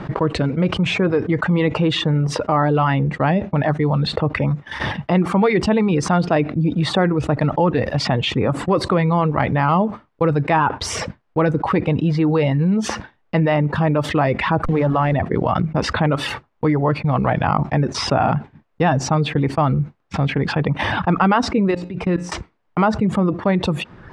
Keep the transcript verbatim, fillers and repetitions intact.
important, making sure that your communications are aligned, right, when everyone is talking. And from what you're telling me, it sounds like you, you started with like an audit, essentially, of what's going on right now, what are the gaps, what are the quick and easy wins, and then kind of like, how can we align everyone? That's kind of what you're working on right now. And it's, uh, yeah, it sounds really fun. It sounds really exciting. I'm, I'm asking this because I'm asking from the point of